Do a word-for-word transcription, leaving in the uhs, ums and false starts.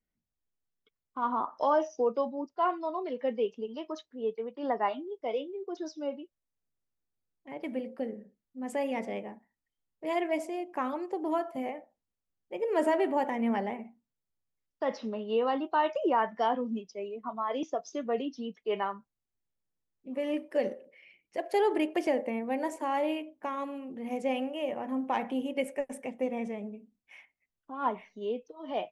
हाँ हाँ, और फोटो बूथ का हम दोनों मिलकर देख लेंगे, कुछ क्रिएटिविटी लगाएंगे, करेंगे कुछ उसमें भी। अरे बिल्कुल, मजा ही आ जाएगा। यार वैसे काम तो बहुत है, लेकिन मजा भी बहुत आने वाला है। सच में ये वाली पार्टी यादगार होनी चाहिए, हमारी सबसे बड़ी जीत के नाम। बिल्कुल। जब चलो ब्रेक पे चलते हैं, वरना सारे काम रह जाएंगे और हम पार्टी ही डिस्कस करते रह जाएंगे। हाँ ये तो है।